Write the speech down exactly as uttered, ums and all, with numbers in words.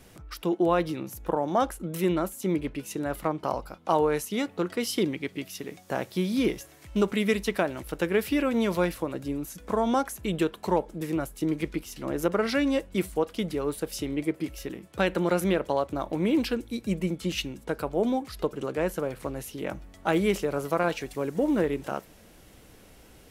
что у одиннадцать про макс двенадцатимегапиксельная фронталка, а у эс и только семь мегапикселей. Так и есть. Но при вертикальном фотографировании в айфон одиннадцать про макс идет кроп двенадцатимегапиксельного изображения и фотки делаются в семь мегапикселей. Поэтому размер полотна уменьшен и идентичен таковому, что предлагается в айфон эс и. А если разворачивать в альбомной ориентации,